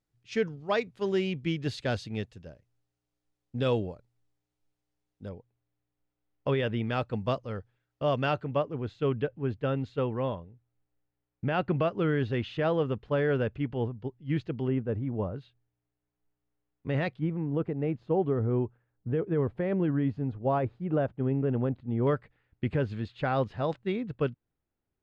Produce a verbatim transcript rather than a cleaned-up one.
should rightfully be discussing it today? No one. No one. Oh, yeah, the Malcolm Butler. Oh, Malcolm Butler was so was done so wrong. Malcolm Butler is a shell of the player that people b- used to believe that he was. I mean, heck, you even look at Nate Solder, who there, there were family reasons why he left New England and went to New York because of his child's health needs, but